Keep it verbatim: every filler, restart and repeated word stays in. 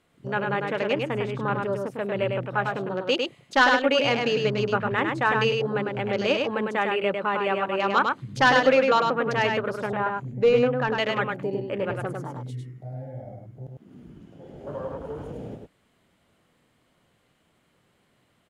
നടന്ന ചടങ്ങിൽ Saneesh Kumar Joseph M L A പ്രഭാഷണം നടത്തി. Chalakudy M P Benny Behanan, Chandy Oommen M L A, ഉമ്മൻചാണ്ടിയുടെ ഭാര്യ മറിയാമ്മ, ചാലക്കുടി ബ്ലോക്ക് പഞ്ചായത്ത് പ്രസിഡന്റ് വേണു കണ്ടരമഠത്തിൽ എന്നിവർ സംസാരിച്ചു.